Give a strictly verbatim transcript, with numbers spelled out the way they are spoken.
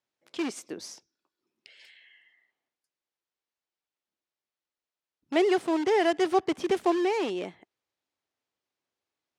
Kristus. Men jag funderade, vad betyder för mig?